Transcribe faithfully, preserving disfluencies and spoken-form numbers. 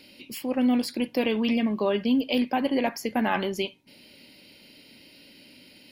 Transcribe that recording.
Furono lo scrittore William Golding e il padre della psicoanalisi.